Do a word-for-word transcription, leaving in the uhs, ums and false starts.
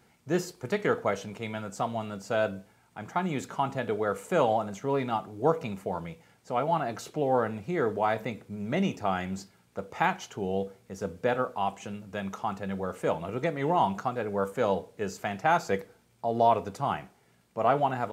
This particular question came in that someone that said, I'm trying to use content-aware fill and it's really not working for me. So I want to explore and hear why I think many times the patch tool is a better option than content-aware fill. Now don't get me wrong, content-aware fill is fantastic a lot of the time, but I want to have